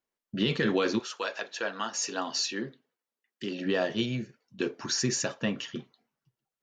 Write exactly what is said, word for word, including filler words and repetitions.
Bien que l'oiseau soit habituellement silencieux, il lui arrive de pousser certains cris.